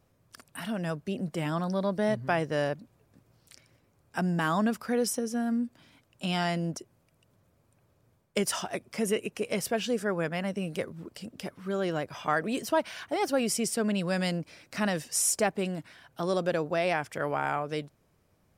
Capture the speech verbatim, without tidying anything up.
I don't know, beaten down a little bit mm-hmm. by the amount of criticism. And it's because it, especially for women, I think it get, can get really like hard. It's why I think that's why you see so many women kind of stepping a little bit away after a while. They